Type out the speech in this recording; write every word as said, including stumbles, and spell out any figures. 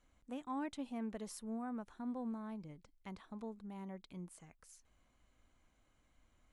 They are to him but a swarm of humble-minded and humble-mannered insects.